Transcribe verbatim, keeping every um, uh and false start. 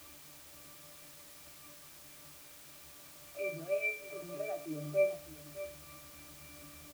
Eso es, es relativo.